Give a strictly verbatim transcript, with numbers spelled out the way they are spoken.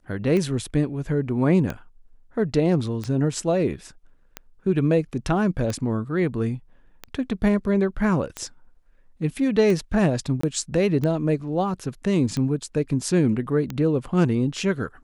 Her days were spent with her duenna, her damsels, and her slaves, who, to make the time pass more agreeably, took to pampering their palates. And few days passed in which they did not make lots of things in which they consumed a great deal of honey and sugar.